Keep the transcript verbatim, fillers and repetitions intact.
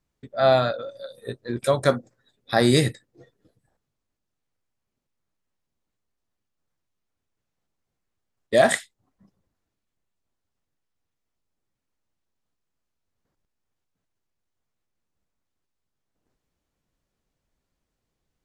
يبقى الكوكب هيهدى. يا اخي،